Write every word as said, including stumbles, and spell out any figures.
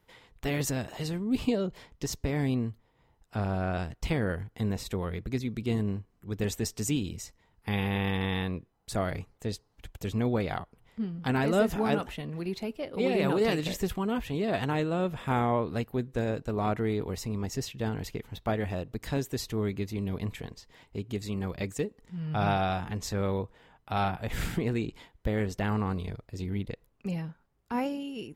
there's a there's a real despairing uh, terror in this story, because you begin with there's this disease, and sorry, there's there's no way out. Hmm. And I there's love one I, option. Will you take it? Or yeah, yeah, well, yeah. There's just this one option. Yeah, and I love how, like with the the lottery or Singing My Sister Down or Escape from Spiderhead, because the story gives you no entrance, it gives you no exit, mm-hmm. uh, and so uh, it really bears down on you as you read it. Yeah. I